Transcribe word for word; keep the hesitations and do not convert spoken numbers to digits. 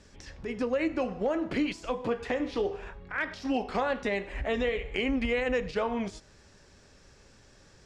They delayed the one piece of potential actual content, and then Indiana Jones